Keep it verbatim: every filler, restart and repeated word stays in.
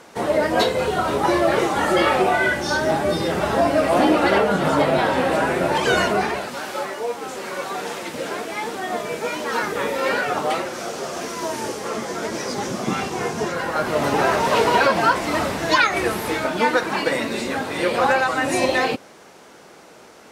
Allungati bene, io, io